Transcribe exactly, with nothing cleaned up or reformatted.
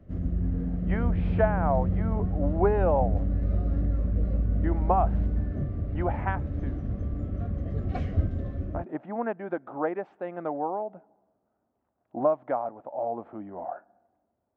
You shall, you will, you must, you have to. Right? If you want to do the greatest thing in the world, love God with all of who you are.